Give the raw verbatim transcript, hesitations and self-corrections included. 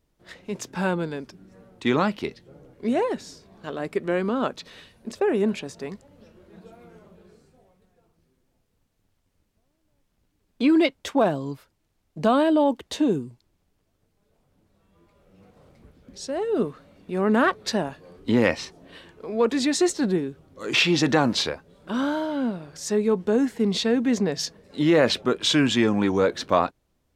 It's permanent. Do you like it? Yes, I like it very much. It's very interesting. Unit twelve, Dialogue two. So, you're an actor? Yes. What does your sister do? She's a dancer. Ah, so you're both in show business? Yes, but Susie only works part.